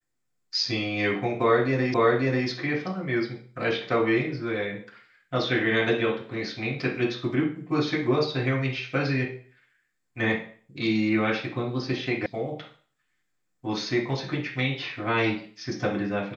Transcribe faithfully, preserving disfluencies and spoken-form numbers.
Sim, eu concordo e era, concordo, e era isso que eu ia falar mesmo. Acho que talvez é, a sua jornada de autoconhecimento é para descobrir o que você gosta realmente de fazer, né? E eu acho que quando você chegar nesse ponto, você consequentemente vai se estabilizar